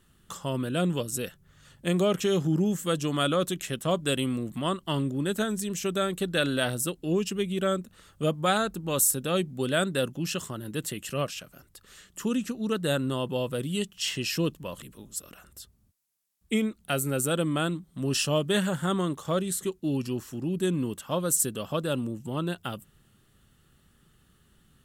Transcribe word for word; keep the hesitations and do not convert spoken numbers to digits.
کاملا واضح. انگار که حروف و جملات کتاب در این موومان آنگونه تنظیم شدن که در لحظه اوج بگیرند و بعد با صدای بلند در گوش خواننده تکرار شوند، طوری که او را در ناباوری چه شد باقی بگذارند. این از نظر من مشابه همان کاری است که اوج و فرود نوت‌ها و صداها در موومان اول